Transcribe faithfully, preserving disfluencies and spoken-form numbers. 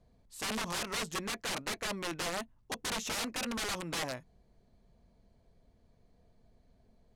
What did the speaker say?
ਸਾਨੂੰ ਹਰ ਰੋਜ਼ ਜਿੰਨਾ ਘਰ ਦਾ ਕੰਮ ਮਿਲਦਾ ਹੈ, ਉਹ ਪਰੇਸ਼ਾਨ ਕਰਨ ਵਾਲਾ ਹੁੰਦਾ ਹੈ।